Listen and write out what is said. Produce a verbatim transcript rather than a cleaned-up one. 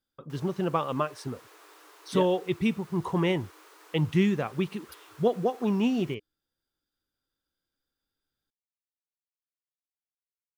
There's nothing about a maximum. So yeah. if people can come in and do that, we can. What what we need is